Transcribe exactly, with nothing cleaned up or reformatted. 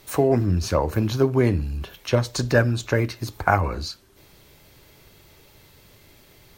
form himself into the wind just to demonstrate his powers.